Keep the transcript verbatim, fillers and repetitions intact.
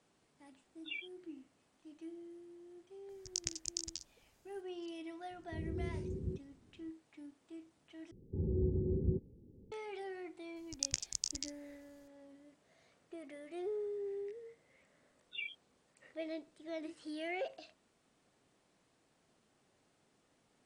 That's the Ruby. Do, do, do, do. Ruby and a little better man. Do, do, do, do, do, do. You gonna hear it?